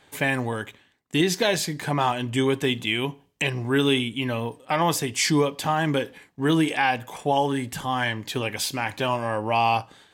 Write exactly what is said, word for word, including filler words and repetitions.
fan work, these guys can come out and do what they do and really, you know, I don't want to say chew up time, but really add quality time to like a SmackDown or a Raw